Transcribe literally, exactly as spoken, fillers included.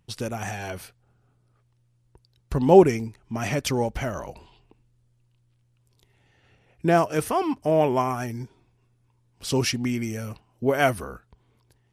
that I have promoting my hetero apparel. Now, if I'm online, social media, wherever,